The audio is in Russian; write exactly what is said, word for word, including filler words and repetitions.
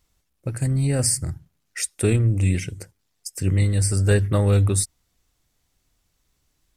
Пока не ясно, что им движет: стремление создать новое государство